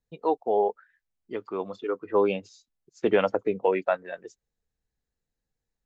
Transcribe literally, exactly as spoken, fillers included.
をこう、よく面白く表現しするような作品が多い感じなんです。